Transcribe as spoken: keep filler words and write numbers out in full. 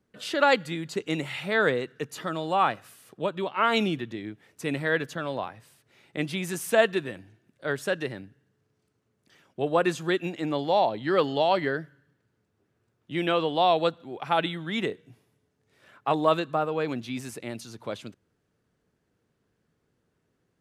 What should I do to inherit eternal life? What do I need to do to inherit eternal life? And Jesus said to them, or said to him, well, what is written in the law? You're a lawyer. You know the law. What? How do you read it? I love it, by the way, when Jesus answers a question with